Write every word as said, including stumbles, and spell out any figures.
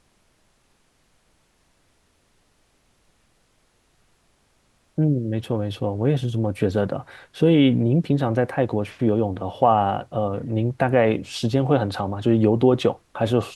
嗯，没错没错，我也是这么觉着的。所以您平常在泰国去游泳的话，呃，您大概时间会很长吗？就是游多久？还是